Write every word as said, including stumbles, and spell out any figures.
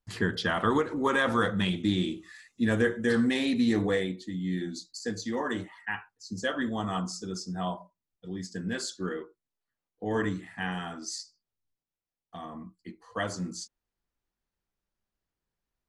your chat or what, whatever it may be, you know, there, there may be a way to use, since you already have, since everyone on Citizen Health, at least in this group, already has um, a presence